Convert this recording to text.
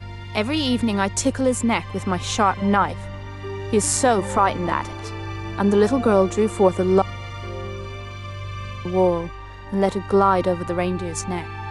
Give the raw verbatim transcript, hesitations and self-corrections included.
Every evening I tickle his neck with my sharp knife. He is so frightened at it. And the little girl drew forth a long wall and let it glide over the reindeer's neck.